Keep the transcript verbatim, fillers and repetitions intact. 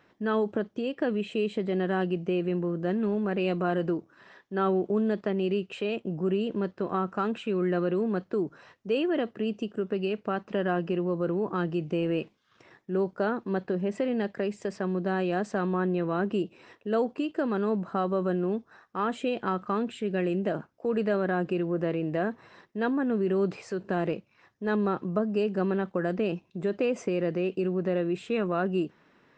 ನಾವು ಪ್ರತ್ಯೇಕ ವಿಶೇಷ ಜನರಾಗಿದ್ದೇವೆಂಬುದನ್ನು ಮರೆಯಬಾರದು. ನಾವು ಉನ್ನತ ನಿರೀಕ್ಷೆ, ಗುರಿ ಮತ್ತು ಆಕಾಂಕ್ಷೆಯುಳ್ಳವರು ಮತ್ತು ದೇವರ ಪ್ರೀತಿ ಕೃಪೆಗೆ ಪಾತ್ರರಾಗಿರುವವರೂ ಆಗಿದ್ದೇವೆ. ಲೋಕ ಮತ್ತು ಹೆಸರಿನ ಕ್ರೈಸ್ತ ಸಮುದಾಯ ಸಾಮಾನ್ಯವಾಗಿ ಲೌಕಿಕ ಮನೋಭಾವವನ್ನು ಆಶೆ ಆಕಾಂಕ್ಷೆಗಳಿಂದ ಕೂಡಿದವರಾಗಿರುವುದರಿಂದ ನಮ್ಮನ್ನು ವಿರೋಧಿಸುತ್ತಾರೆ. ನಮ್ಮ ಬಗ್ಗೆ ಗಮನ ಕೊಡದೆ, ಜೊತೆ ಸೇರದೆ ಇರುವುದರ ವಿಷಯವಾಗಿ